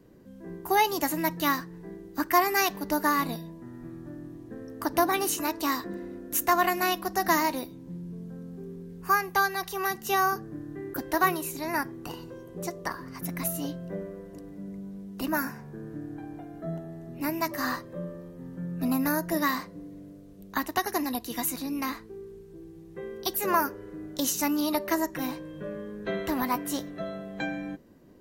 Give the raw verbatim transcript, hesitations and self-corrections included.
声に出さなきゃわからないことがある。言葉にしなきゃ伝わらないことがある。本当の気持ちを言葉にするのってちょっと恥ずかしい。でもなんだか胸の奥が温かくなる気がするんだ。いつも一緒にいる家族、友達、